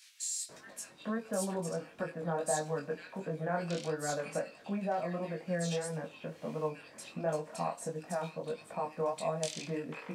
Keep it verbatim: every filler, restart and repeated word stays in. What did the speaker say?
spritz a little bit, like spritz is not a bad word, but is not a good word rather, but squeeze out a little bit here and there, and that's just a little metal top to the tassel that's popped off. All I have to do is